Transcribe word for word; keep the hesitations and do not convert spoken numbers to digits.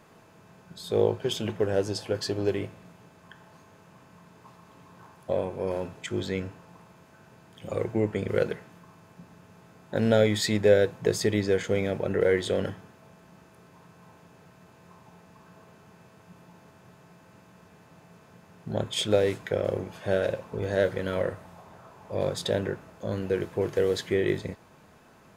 So Crystal Report has this flexibility of um, choosing or grouping rather. And now you see that the cities are showing up under Arizona. Much like uh, we've had, we have in our uh, standard on the report that was created using